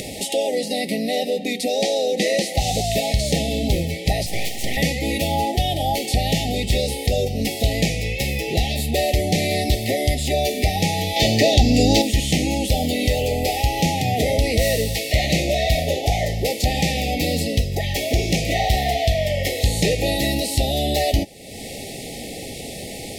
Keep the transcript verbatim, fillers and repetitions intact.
Stories that can never be told. It's five o'clock somewhere past Frank. We don't run on time, we just float and think. Life's better when the current's your guide. Come lose your shoes on the yellow ride. Where we headed? Anywhere but work. What time is it? Who cares? Sipping in the sun.